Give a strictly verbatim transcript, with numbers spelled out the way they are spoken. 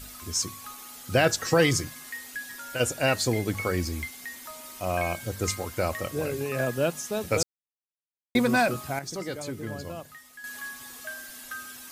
You see, that's crazy. That's absolutely crazy uh, that this worked out that yeah, way. Yeah, that's that. That's, that's even that. Still get two goons on.